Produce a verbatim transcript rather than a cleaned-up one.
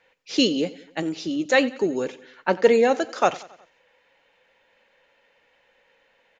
Hi ynghyd â'i gŵr a greodd y corff